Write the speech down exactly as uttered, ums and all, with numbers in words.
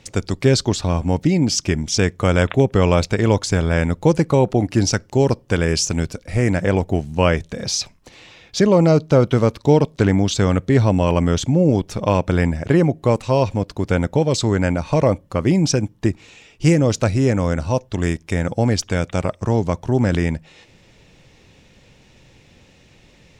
Keskushahmo Vinski seikkailee kuopiolaisten ilokselleen kotikaupunkinsa kortteleissa nyt heinä-elokuun vaihteessa. Silloin näyttäytyvät Korttelimuseon pihamaalla myös muut Aapelin riemukkaat hahmot, kuten kovasuinen harankka Vincentti, hienoista hienoin hattuliikkeen omistajatar rouva Krumelin